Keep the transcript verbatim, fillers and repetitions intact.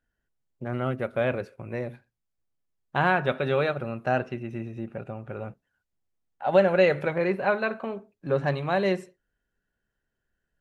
No, no, yo acabo de responder. Ah, yo, yo voy a preguntar. Sí, sí, sí, sí, sí, perdón, perdón. Ah, bueno, hombre, ¿preferís hablar con los animales